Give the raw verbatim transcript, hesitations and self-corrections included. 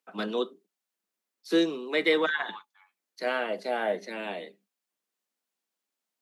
มนุษย์ซึ่งไม่ได้ว่าใช่ใช่ใช่